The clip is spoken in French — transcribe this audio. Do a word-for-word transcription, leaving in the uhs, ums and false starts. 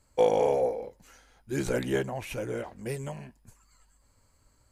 Oh, des aliens en chaleur, mais non.